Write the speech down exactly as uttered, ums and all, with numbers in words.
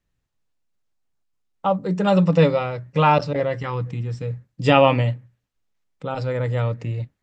अब इतना तो पता ही होगा क्लास वगैरह क्या होती है, जैसे जावा में क्लास वगैरह क्या होती है।